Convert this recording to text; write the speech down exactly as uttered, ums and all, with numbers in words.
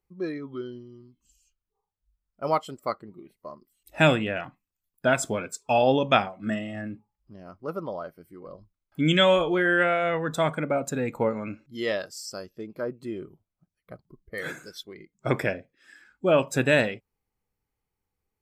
Video games. I'm watching fucking Goosebumps. Hell yeah. That's what it's all about, man. Yeah, living the life, if you will. You know what we're uh, we're talking about today, Cortland? Yes, I think I do. I think I'm prepared this week. Okay. Well, today,